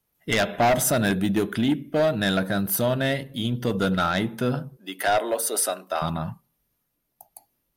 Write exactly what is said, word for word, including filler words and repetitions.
È apparsa nel videoclip nella canzone "Into the Night" di Carlos Santana.